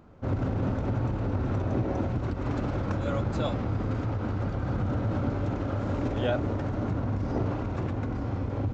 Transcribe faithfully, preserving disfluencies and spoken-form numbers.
They're up top. Yeah.